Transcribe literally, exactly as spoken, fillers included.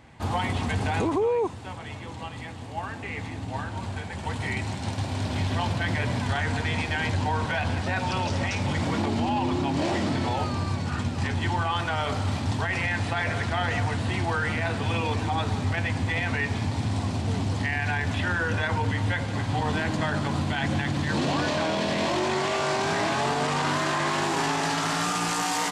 Ryan Schmidt down nine seventy. He'll run against Warren Davies. Warren was in the quick eight. He's from Peckham, drives an eighty-nine Corvette. He's had a little tangling with the wall a couple weeks ago. If you were on the right-hand side of the car, you would see where he has a little cosmetic damage. And I'm sure that will be fixed before that car comes back next year. Warren